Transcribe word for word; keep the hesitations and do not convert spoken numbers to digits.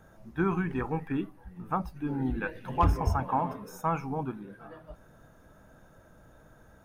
deux rue des Rompées, vingt-deux mille trois cent cinquante Saint-Jouan-de-l'Isle